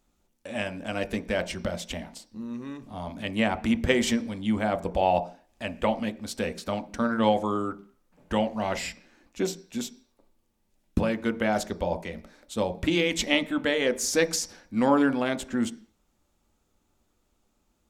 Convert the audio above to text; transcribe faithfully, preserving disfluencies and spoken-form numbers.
And and I think that's your best chance. Mm-hmm. Um, and, yeah, be patient when you have the ball and don't make mistakes. Don't turn it over. Don't rush. Just just play a good basketball game. So P H Anchor Bay at six, Northern L'Anse Creuse